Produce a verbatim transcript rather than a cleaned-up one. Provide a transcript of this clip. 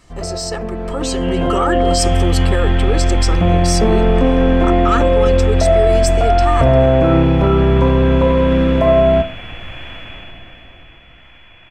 As a separate person, regardless of those characteristics I may see, I'm going to experience the attack.